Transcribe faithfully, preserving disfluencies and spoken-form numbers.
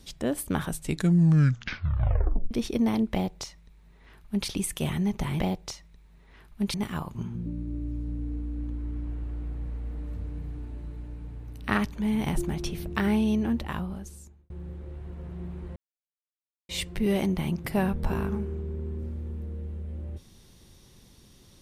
Mach es dir gemütlich. Dich in dein Bett und schließ gerne dein Bett und deine Augen. Atme erstmal tief ein und aus. Spür in deinen Körper.